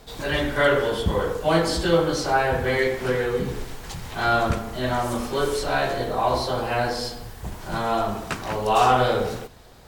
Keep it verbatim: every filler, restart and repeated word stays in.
an incredible story. Points to a Messiah very clearly. Um, and on the flip side, it also has um, a lot of